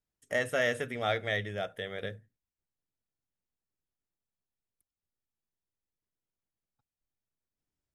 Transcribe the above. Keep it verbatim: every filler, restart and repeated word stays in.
ऐसा ऐसे दिमाग में आइडियाज आते हैं मेरे।